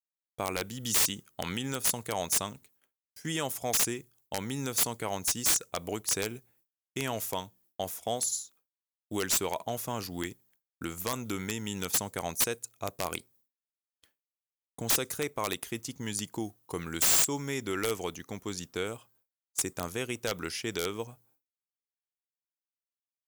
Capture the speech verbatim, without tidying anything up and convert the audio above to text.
par la B B C en mille neuf cent quarante-cinq, puis en français en mille neuf cent quarante-six à Bruxelles et enfin en France où elle sera enfin jouée le vingt-deux mai mille neuf cent quarante-sept à Paris. Consacré par les critiques musicaux comme le sommet de l'œuvre du compositeur, c'est un véritable chef-d'œuvre